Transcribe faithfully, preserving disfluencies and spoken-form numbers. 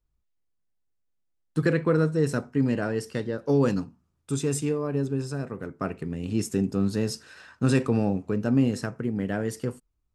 ¿Tú qué recuerdas de esa primera vez que haya, o bueno, tú sí has ido varias veces a Rock al Parque, me dijiste, entonces, no sé, como cuéntame esa primera vez que fue,